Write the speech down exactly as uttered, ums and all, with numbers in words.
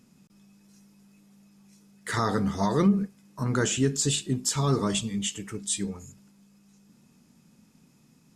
Karen Horn engagiert sich in zahlreichen Institutionen.